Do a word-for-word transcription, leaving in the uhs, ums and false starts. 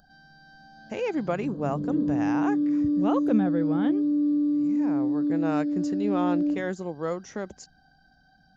Hey everybody, welcome back. Welcome everyone. Yeah, we're gonna continue on Kara's little road trip